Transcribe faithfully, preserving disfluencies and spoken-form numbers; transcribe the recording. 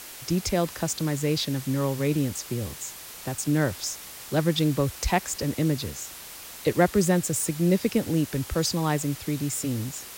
detailed customization of neural radiance fields, that's N E R Fs, leveraging both text and images. It represents a significant leap in personalizing three D scenes,